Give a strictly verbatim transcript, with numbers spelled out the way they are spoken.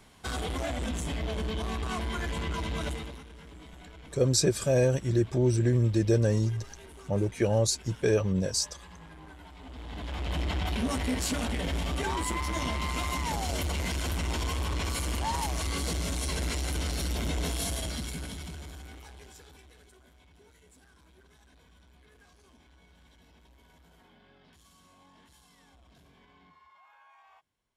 Comme ses frères, il épouse l'une des Danaïdes, en l'occurrence Hypermnestre.